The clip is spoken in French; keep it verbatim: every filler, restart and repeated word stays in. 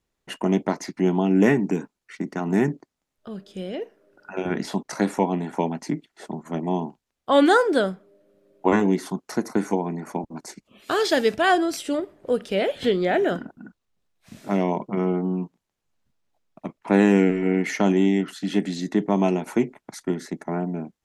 Je connais particulièrement l'Inde. J'étais en Inde. Ok. Euh, ils sont très forts en informatique. Ils sont vraiment... En Inde? Ouais, oui, ils sont très très forts en informatique. Ah, j'avais pas la notion. Ok, génial. Alors, euh, après, euh, je suis allé aussi, j'ai visité pas mal l'Afrique parce que c'est quand même